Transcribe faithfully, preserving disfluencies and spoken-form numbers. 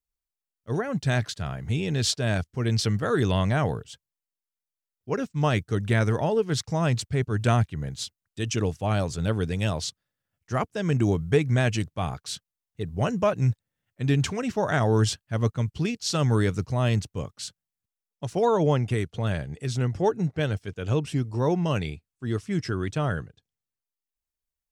Around tax time, he and his staff put in some very long hours. What if Mike could gather all of his clients' paper documents, digital files, and everything else, drop them into a big magic box, hit one button, and in twenty-four hours have a complete summary of the client's books? A four oh one k plan is an important benefit that helps you grow money for your future retirement.